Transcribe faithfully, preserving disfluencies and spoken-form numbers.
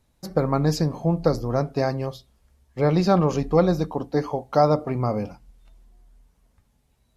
Permanecen juntas durante años, realizan los rituales de cortejo cada primavera.